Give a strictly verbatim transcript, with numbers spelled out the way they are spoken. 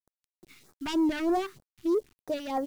Van veure sí que hi havia